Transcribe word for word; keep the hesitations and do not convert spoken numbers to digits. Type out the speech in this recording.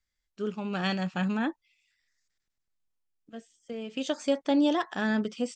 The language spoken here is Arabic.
دول هم أنا، فاهمة؟ بس في شخصيات تانية لأ، بتحس